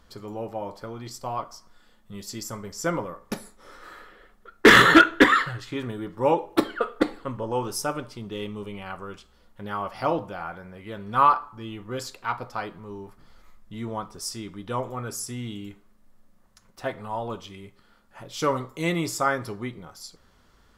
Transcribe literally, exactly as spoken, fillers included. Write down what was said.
to the low volatility stocks, and you see something similar. Excuse me, we broke below the seventeen day moving average and now have held that. And again, not the risk appetite move you want to see. We don't want to see technology showing any signs of weakness.